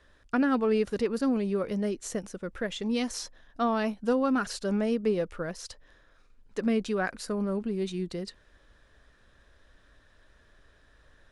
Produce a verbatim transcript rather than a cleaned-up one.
I now believe that it was only your innate sense of oppression, yes, I, though a master, may be oppressed, that made you act so nobly as you did.